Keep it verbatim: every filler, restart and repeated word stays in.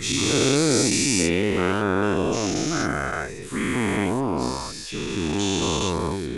Free